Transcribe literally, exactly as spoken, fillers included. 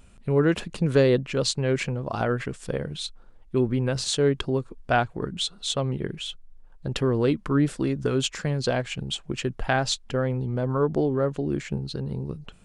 In order to convey a just notion of Irish affairs, it will be necessary to look backwards some years, and to relate briefly those transactions which had passed during the memorable revolutions in England.